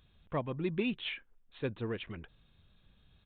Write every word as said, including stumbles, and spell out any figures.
"Probably beach," said Sir Richmond.